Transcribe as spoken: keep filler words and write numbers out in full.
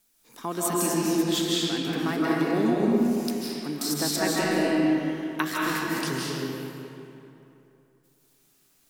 Paulus hat diesen Brief geschrieben an die Gemeinde in Rom und das schreibt er im achten Kapitel.